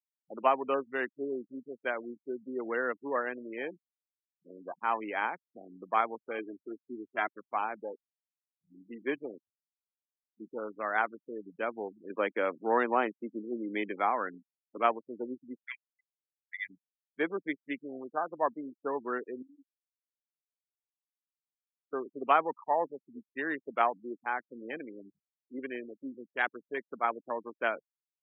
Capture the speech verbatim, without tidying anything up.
The Bible does very clearly teach us that we should be aware of who our enemy is and how he acts. And the Bible says in First Peter chapter five that be vigilant, because our adversary, the devil, is like a roaring lion seeking whom he may devour. And the Bible says that we should be, biblically speaking, when we talk about being sober, it, so, so the Bible calls us to be serious about the attacks from the enemy. And even in Ephesians chapter six, the Bible tells us that